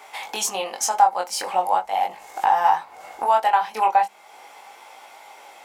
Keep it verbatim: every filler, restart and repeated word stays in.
Disneyn satavuotisjuhlavuoteen ää, vuotena julkaistiin